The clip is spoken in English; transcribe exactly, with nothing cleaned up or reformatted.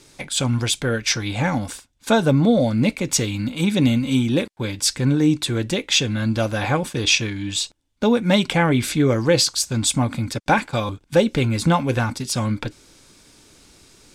effects on respiratory health. Furthermore, nicotine, even in e-liquids, can lead to addiction and other health issues. Though it may carry fewer risks than smoking tobacco, vaping is not without its own potential.